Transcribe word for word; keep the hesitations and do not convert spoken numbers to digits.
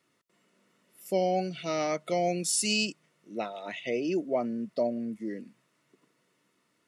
放下鋼絲拿起運動員